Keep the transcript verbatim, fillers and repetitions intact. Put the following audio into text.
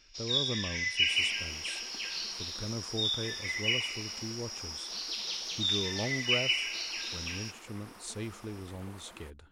There were other moments of suspense, for the pianoforte as well as for the two watchers, who drew a long breath when the instrument safely was on the skid.